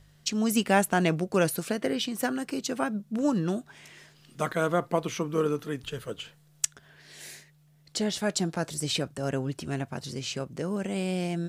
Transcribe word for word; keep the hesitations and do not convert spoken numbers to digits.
Și muzica asta ne bucură sufletele și înseamnă că e ceva bun, nu? Dacă ai avea patruzeci și opt de ore de trăit, ce ai face? Ce aș face în patruzeci și opt de ore, ultimele patruzeci și opt de ore?